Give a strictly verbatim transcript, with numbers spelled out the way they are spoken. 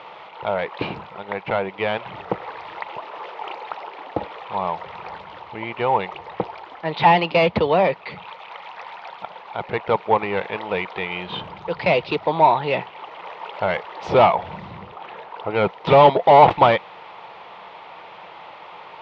Alright, I'm going to try it again. Wow. What are you doing? I'm trying to get it to work. I picked up one of your inlay thingies. Okay, keep them all here. Alright, so I'm going to throw them off my